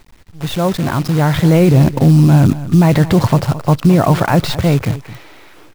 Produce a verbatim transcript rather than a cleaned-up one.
besloten een aantal jaar geleden om uh, mij daar toch wat, wat meer over uit te spreken.